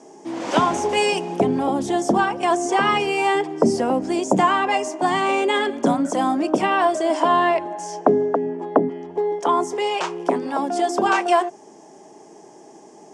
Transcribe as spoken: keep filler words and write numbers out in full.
Don't speak, I know just what you're saying, so please stop explaining. Don't tell me cause it hurts. Don't speak, I know just what you're